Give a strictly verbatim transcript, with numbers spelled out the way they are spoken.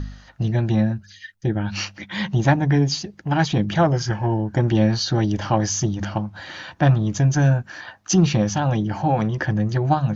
你跟别人，对吧？你在那个选拉选票的时候跟别人说一套是一套，但你真正竞选上了以后，你可能就忘了。